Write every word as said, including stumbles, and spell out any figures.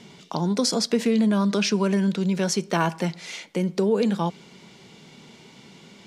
Anders als bei vielen anderen Schulen und Universitäten, denn hier in Rapperswil